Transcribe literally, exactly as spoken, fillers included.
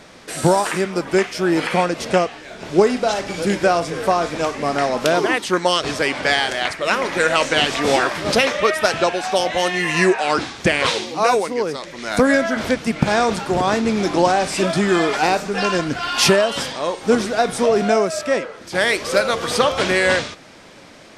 brought him the victory of Carnage Cup way back in two thousand five in Elkmont, Alabama. Matt Tremont is a badass, but I don't care how bad you are. If Tank puts that double stomp on you, you are down. No Absolutely. one gets up from that. three hundred fifty pounds grinding the glass into your abdomen and chest. Oh. There's absolutely no escape. Tank setting up for something here.